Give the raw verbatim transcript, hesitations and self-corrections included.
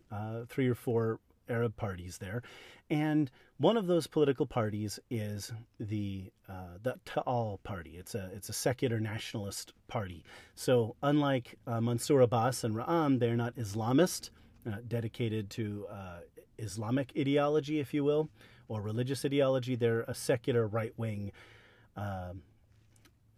uh, three or four Arab parties there. And one of those political parties is the uh, the Ta'al party. It's a it's a secular nationalist party. So unlike uh, Mansour Abbas and Ra'am, they're not Islamist, uh, dedicated to uh, Islamic ideology, if you will, or religious ideology. They're a secular right-wing uh,